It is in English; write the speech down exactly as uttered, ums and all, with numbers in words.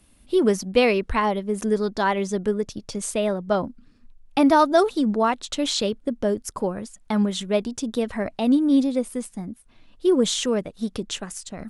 He was very proud of his little daughter's ability to sail a boat, and although he watched her shape the boat's course and was ready to give her any needed assistance, he was sure that he could trust her.